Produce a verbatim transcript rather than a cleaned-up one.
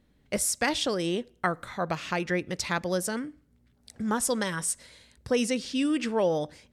especially our carbohydrate metabolism. Muscle mass plays a huge role